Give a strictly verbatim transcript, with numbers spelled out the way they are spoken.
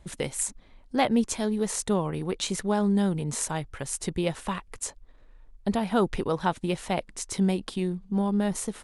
Of this, let me tell you a story which is well known in Cyprus to be a fact, and I hope it will have the effect to make you more merciful.